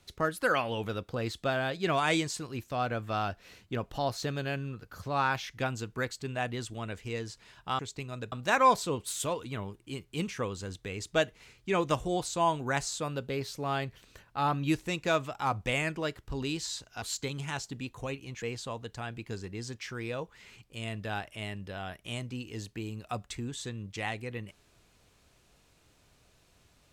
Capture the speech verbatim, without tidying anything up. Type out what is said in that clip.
parts. They're all over the place, but uh, you know, I instantly thought of uh, you know, Paul Simonon, The Clash, Guns of Brixton. That is one of his. Uh, interesting on the um, that also so you know in, intros as bass, but you know the whole song rests on the bass line. Um, you think of a band like Police. Uh, Sting has to be quite in bass all the time because it is a trio, and uh, and uh, Andy is being obtuse and jagged and